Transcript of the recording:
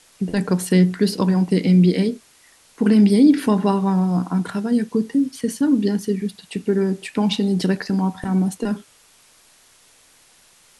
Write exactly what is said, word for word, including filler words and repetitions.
D'accord, c'est plus orienté M B A. Pour l'M B A, il faut avoir un, un travail à côté, c'est ça? Ou bien c'est juste, tu peux le, tu peux enchaîner directement après un master?